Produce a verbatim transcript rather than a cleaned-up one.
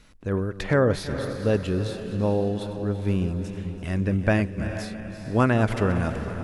There were terraces, ledges, knolls, ravines, and embankments, one after another.